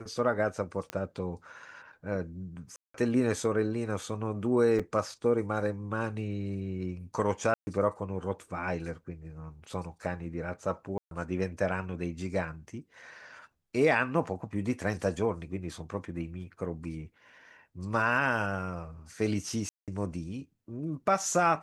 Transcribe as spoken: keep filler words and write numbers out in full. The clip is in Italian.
Questo ragazzo ha portato, ehm, fratellino e sorellina, sono due pastori maremmani incrociati però con un Rottweiler, quindi non sono cani di razza pura, ma diventeranno dei giganti e hanno poco più di trenta giorni, quindi sono proprio dei microbi, ma felicissimo di. In passato